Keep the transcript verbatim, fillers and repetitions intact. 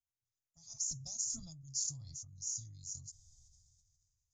Perhaps the best remembered story from this series of